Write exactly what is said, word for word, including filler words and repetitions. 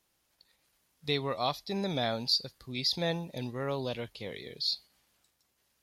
They were often the mounts of policemen and rural letter carriers.